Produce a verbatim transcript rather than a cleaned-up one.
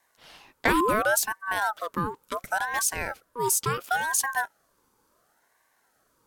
I noticed with many people, including myself, we start focusing on